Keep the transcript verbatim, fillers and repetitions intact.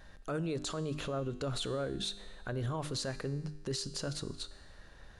Only a tiny cloud of dust arose, and in half a second this had settled.